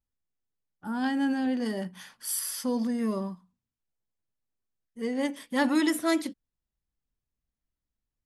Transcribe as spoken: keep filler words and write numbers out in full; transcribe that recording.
Aynen öyle. Soluyor. Evet. Ya böyle sanki